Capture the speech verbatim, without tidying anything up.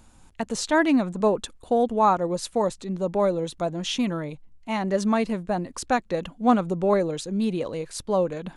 At the starting of the boat, cold water was forced into the boilers by the machinery, and, as might have been expected, one of the boilers immediately exploded.